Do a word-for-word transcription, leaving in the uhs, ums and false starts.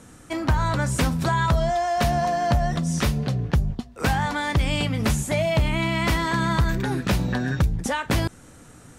Buy myself flowers, write my name in the sand, talk to